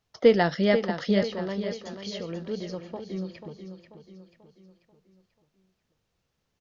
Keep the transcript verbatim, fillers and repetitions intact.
C'est la réappropriation linguistique sur le dos des enfants uniquement.